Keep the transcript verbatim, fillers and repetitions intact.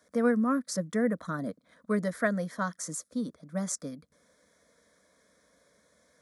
There were marks of dirt upon it, where the friendly fox's feet had rested.